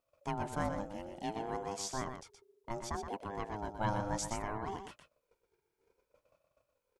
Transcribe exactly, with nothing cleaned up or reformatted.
They were fine looking even when they slept, and some people never look well unless they are awake.